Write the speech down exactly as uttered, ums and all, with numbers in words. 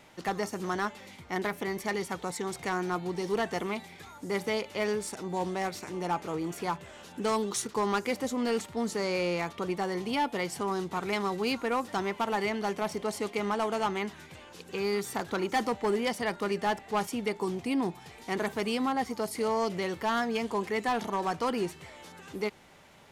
El cap de setmana en referència a les actuacions que han hagut de dur a terme des dels bombers de la província. Doncs com aquest és un dels punts d'actualitat del dia, per això en parlem avui, però també parlarem d'altra situació que malauradament és actualitat o podria ser actualitat quasi de continu. Ens referim a la situació del camp i en concret als robatoris.